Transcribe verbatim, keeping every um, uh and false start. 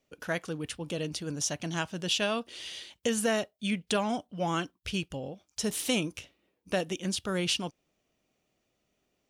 correctly, which we'll get into in the second half of the show, is that you don't want people to think that the inspirational